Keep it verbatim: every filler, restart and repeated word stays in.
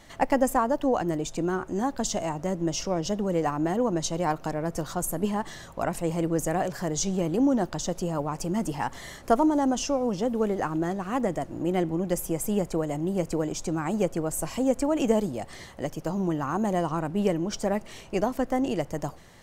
أكد سعادته أن الاجتماع ناقش إعداد مشروع جدول الأعمال ومشاريع القرارات الخاصة بها ورفعها لوزراء الخارجية لمناقشتها واعتمادها. تضمن مشروع جدول الأعمال عددا من البنود السياسية والأمنية والاجتماعية والصحية والإدارية التي تهم العمل العربي المشترك، إضافة إلى التدخل